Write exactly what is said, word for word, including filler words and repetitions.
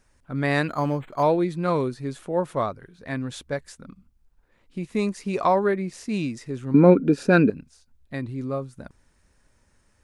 A man almost always knows his forefathers and respects them. He thinks he already sees his remote descendants, and he loves them.